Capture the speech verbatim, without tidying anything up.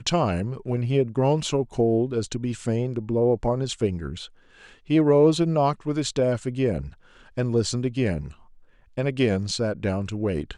time, when he had grown so cold as to be fain to blow upon his fingers, he arose and knocked with his staff again, and listened again, and again sat down to wait.